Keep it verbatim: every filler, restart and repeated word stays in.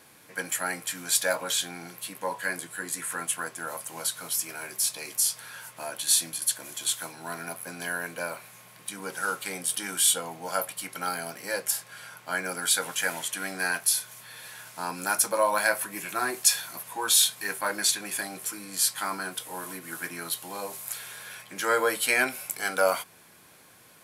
been trying to establish and keep all kinds of crazy fronts right there off the west coast of the United States. Uh, it just seems it's going to just come running up in there and uh, do what hurricanes do, so we'll have to keep an eye on it. I know there are several channels doing that. Um, that's about all I have for you tonight. Of course, if I missed anything, please comment or leave your videos below. Enjoy while you can, and uh,